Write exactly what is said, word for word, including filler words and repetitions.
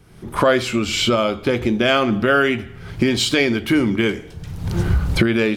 Christ was uh, taken down and buried. He didn't stay in the tomb, did he? Three days